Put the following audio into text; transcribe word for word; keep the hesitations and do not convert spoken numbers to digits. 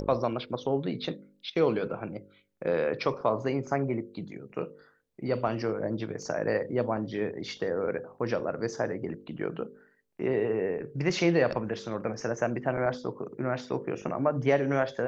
fazla anlaşması olduğu için şey oluyordu hani e, çok fazla insan gelip gidiyordu. Yabancı öğrenci vesaire, yabancı işte öğre- hocalar vesaire gelip gidiyordu. E, bir de şey de yapabilirsin orada mesela sen bir tane üniversite, oku- üniversite okuyorsun ama diğer üniversiteler